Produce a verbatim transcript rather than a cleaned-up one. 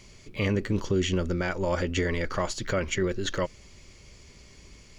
and the conclusion of the Matt Lawhead journey across the country with his girl.